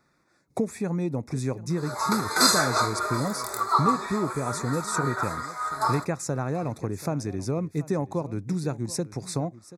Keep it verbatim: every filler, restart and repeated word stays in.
Confirmé dans plusieurs directives et dans la jurisprudence, mais peu opérationnel sur le terrain. L'écart salarial entre les femmes et les hommes était encore de douze virgule sept pour cent,